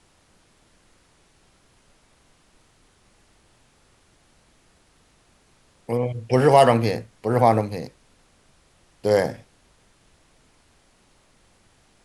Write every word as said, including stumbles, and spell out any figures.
嗯，不是化妆品，不是化妆品，对，